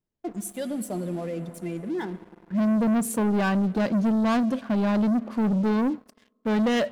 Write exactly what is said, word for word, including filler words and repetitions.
İstiyordun sanırım oraya gitmeyi, değil mi? Hem de nasıl yani, ge- yıllardır hayalini kurduğum böyle